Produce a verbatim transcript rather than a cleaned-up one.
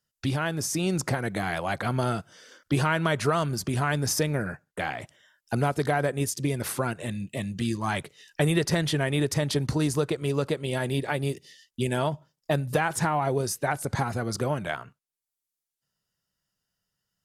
behind the scenes kind of guy. Like I'm a behind my drums, behind the singer guy. I'm not the guy that needs to be in the front and and be like, I need attention. I need attention. Please look at me. Look at me. I need, I need, you know, and that's how I was, that's the path I was going down.